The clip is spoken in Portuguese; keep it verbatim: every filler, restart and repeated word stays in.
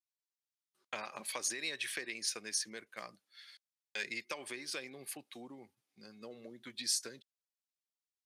a, a fazerem a diferença nesse mercado. E talvez aí num futuro, né, não muito distante,